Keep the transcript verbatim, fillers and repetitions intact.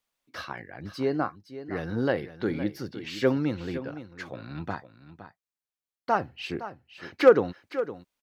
坦然接纳人类对于自己生命力的崇拜。但是，这种这种